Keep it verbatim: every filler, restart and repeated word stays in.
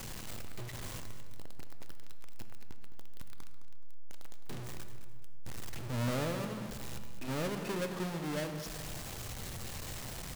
No, no hay que ver comunidades.